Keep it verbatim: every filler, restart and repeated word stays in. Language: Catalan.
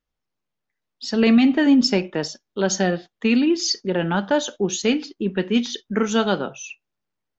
S'alimenta d'insectes, lacertilis, granotes, ocells i petits rosegadors.